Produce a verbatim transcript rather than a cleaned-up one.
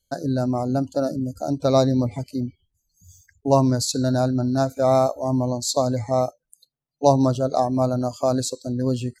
إلا ما علمتنا إنك أنت العليم الحكيم. اللهم يسر لنا علما نافعا وعملا صالحا. اللهم اجعل أعمالنا خالصة لوجهك